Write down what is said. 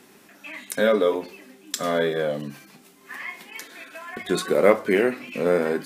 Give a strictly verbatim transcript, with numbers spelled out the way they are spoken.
Hello, I um, just got up here. Uh,